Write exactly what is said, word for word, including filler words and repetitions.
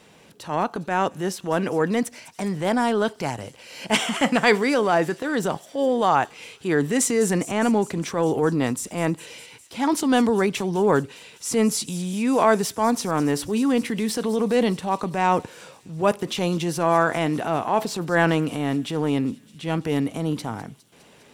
talk about this one ordinance, and then I looked at it and I realized that there is a whole lot here. This is an animal control ordinance, and Councilmember Rachel Lord, since you are the sponsor on this, will you introduce it a little bit and talk about what the changes are? And uh, Officer Browning and Jillian, jump in anytime.